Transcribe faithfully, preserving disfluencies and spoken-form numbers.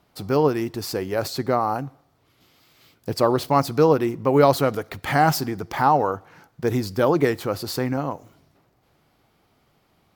responsibility to say yes to God. It's our responsibility, but we also have the capacity, the power that he's delegated to us to say no.